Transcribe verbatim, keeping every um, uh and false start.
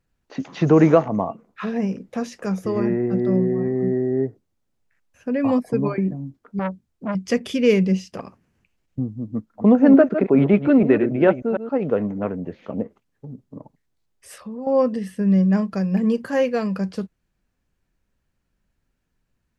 ち、千鳥ヶ浜。はい。確かえそうやったと思います。え、それあ、もこすごい、の辺。まめっちゃ綺麗でした。うんうんうん、この辺だと結構入り組んでるリアス海岸になるんですかね。そうかな。そうですね。なんか何海岸かちょっ